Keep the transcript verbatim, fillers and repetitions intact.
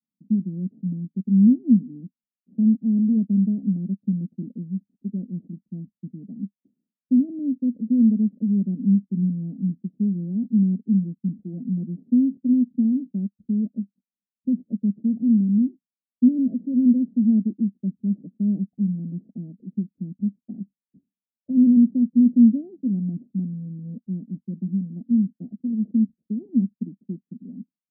du vet mötet mindre som är ledande när det kommer till viktiga resultat i livet. Det här mötet grundades redan nittonhundranittiofyra med inriktning på medicinsk marknad för postoperativ användning. Men sedan dess har det utvecklats för att användas av hudterapeuter. En av de sakerna som jag gillar mest med mig är att jag behandlar inte själva symptomet för ditt hudproblem,